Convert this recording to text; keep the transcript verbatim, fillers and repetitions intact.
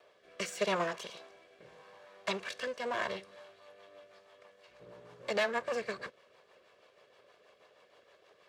essere amati. È importante amare. Ed è una cosa che ho capito.